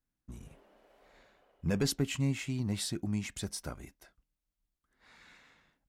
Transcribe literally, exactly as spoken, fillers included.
Nebezpečnější, než si umíš představit.